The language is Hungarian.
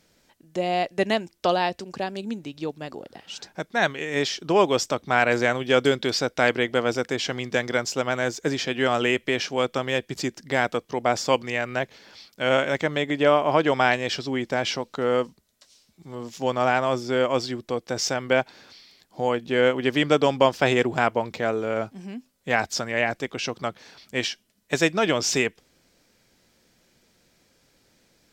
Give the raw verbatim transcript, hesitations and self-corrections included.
de, de nem találtunk rá még mindig jobb megoldást. Hát nem, és dolgoztak már ezen, ugye a döntőszett tiebreak bevezetése minden Grand Slamen, ez, ez is egy olyan lépés volt, ami egy picit gátat próbál szabni ennek. Nekem még ugye a, a hagyomány és az újítások vonalán az, az jutott eszembe, hogy ugye Wimbledonban fehér ruhában kell uh-huh. játszani a játékosoknak, és ez egy nagyon szép